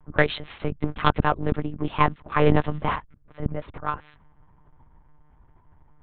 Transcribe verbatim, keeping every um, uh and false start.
Gracious sake, do talk about liberty. We have quite enough of that, said Miss Pross.